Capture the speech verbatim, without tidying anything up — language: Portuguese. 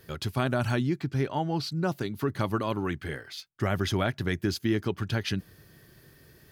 to find out how you could pay almost nothing for covered auto repairs. Drivers who activate this vehicle protection